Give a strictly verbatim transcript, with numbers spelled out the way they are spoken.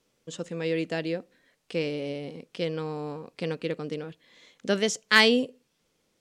un socio mayoritario que, que, no, que no quiere continuar. Entonces, hay